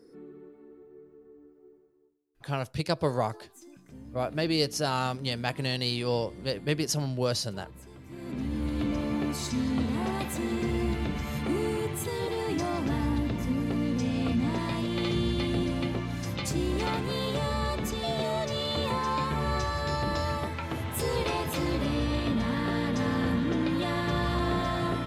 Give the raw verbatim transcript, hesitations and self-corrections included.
kind of pick up a ruck, right? Maybe it's um, yeah, McInerney, or maybe it's someone worse than that.